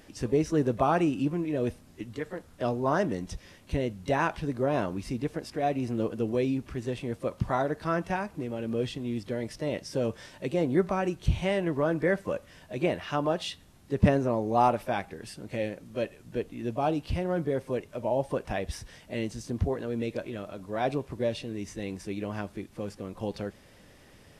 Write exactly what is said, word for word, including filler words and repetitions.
So basically the body, even you know, with different alignment, can adapt to the ground. We see different strategies in the, the way you position your foot prior to contact and the amount of motion you use during stance. So again, your body can run barefoot. Again, how much depends on a lot of factors, okay? But but the body can run barefoot of all foot types, and it's just important that we make a, you know, a gradual progression of these things so you don't have folks going cold turkey.